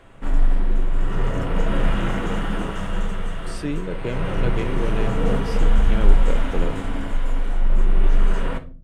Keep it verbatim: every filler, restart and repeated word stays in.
Sí, la que la que igual es, sí, que me gusta esto, la verdad.